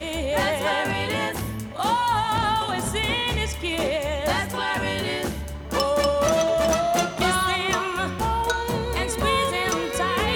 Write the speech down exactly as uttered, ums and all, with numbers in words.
That's where it is. Oh, it's in his kiss. That's where it is.